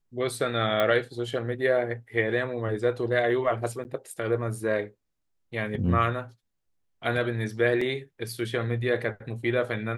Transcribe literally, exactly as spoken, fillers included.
بص، انا رايي في السوشيال ميديا هي ليها مميزات وليها عيوب على حسب انت بتستخدمها ازاي. يعني مم. بمعنى، انا بالنسبه لي السوشيال ميديا كانت مفيده في ان